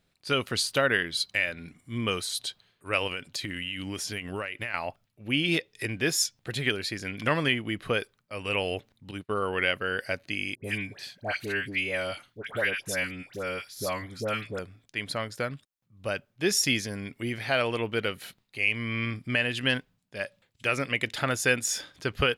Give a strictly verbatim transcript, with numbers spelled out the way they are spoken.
So for starters, and most relevant to you listening right now, we, in this particular season, normally we put a little blooper or whatever at the end after the uh, credits and the songs done, the theme song's done. But this season, we've had a little bit of game management that doesn't make a ton of sense to put